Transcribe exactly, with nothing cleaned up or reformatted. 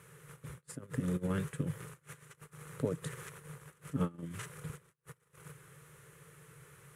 something we want to put um,